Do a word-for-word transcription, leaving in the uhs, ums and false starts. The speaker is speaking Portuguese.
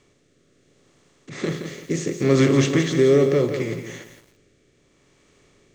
Isso é, mas os, os picos da Europa é o quê?